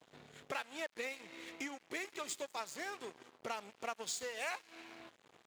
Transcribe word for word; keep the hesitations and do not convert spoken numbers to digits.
Para mim é bem. E o bem que eu estou fazendo, para você é